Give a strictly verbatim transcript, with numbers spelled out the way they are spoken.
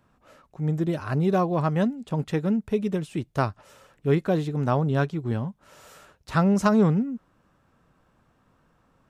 국민들이 아니라고 하면 정책은 폐기될 수 있다. 여기까지 지금 나온 이야기고요. 장상윤